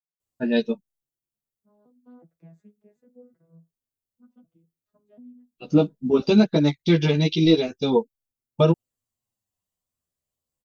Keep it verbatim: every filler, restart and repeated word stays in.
आ जाए तो। मतलब बोलते हैं ना कनेक्टेड रहने के लिए रहते हो, पर